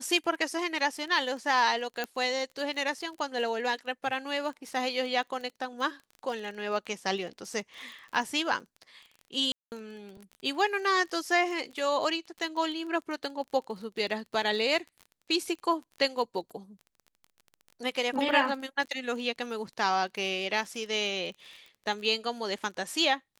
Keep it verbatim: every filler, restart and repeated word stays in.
Sí, porque eso es generacional, o sea, lo que fue de tu generación, cuando lo vuelvan a crear para nuevos, quizás ellos ya conectan más con la nueva que salió. Entonces, así van. Y, mm, y bueno, nada, entonces yo ahorita tengo libros, pero tengo pocos, supieras. Para leer físicos, tengo pocos. Me quería comprar Mira, también una trilogía que me gustaba, que era así de, también como de fantasía.